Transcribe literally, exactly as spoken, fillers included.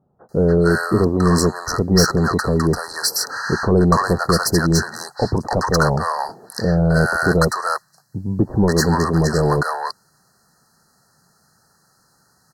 Rozumiem, że przedmiotem tutaj jest kolejna kwestia, czyli oprócz K P O, które być może będzie wymagało